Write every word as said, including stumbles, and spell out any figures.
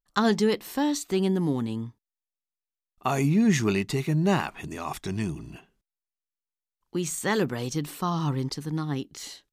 I'll do it first thing in the morning. I usually take a nap in the afternoon. We celebrated far into the night.